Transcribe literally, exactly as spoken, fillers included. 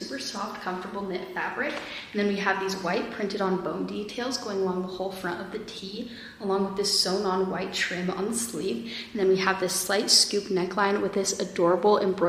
super soft, comfortable knit fabric. And then we have these white printed on bone details going along the whole front of the tee, along with this sewn on white trim on the sleeve. And then we have this slight scoop neckline with this adorable embroidery